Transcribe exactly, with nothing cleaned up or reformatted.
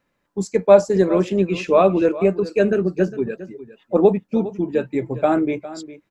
उसके पास से जब रोशनी की शुआ गुजरती है तो उसके अंदर वो जज्ब हो जाती है और वो भी टूट फूट जाती है, फुटान भी।